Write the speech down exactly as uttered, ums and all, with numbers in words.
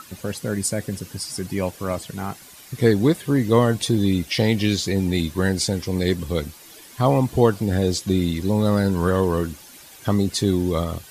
the first thirty seconds if this is a deal for us or not. Okay, with regard to the changes in the Grand Central neighborhood, how important has the Long Island Railroad coming to uh,